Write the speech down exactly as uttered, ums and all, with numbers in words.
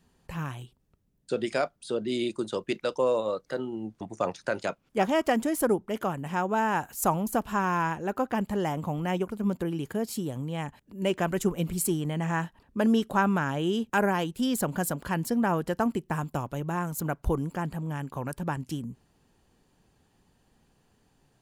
ถ่ายสวัสดีครับสวัสดีคุณโสภิตแล้วก็ท่านผู้ฟังทุกท่านครับอยากให้อาจารย์ช่วยสรุปได้ก่อนนะคะว่าสองสภาแล้วก็การแถลงของนายกรัฐมนตรีหลีเค่อเฉียงเนี่ยในการประชุม เอ็น พี ซี เนี่ยนะคะมันมีความหมายอะไรที่สำคัญสำคัญซึ่งเราจะต้องติดตามต่อไปบ้างสำหรับผลการทำงานของรัฐบาลจีน